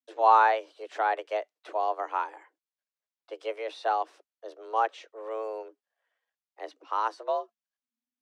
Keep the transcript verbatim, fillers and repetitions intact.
That's why you try to get twelve or higher, to give yourself as much room as possible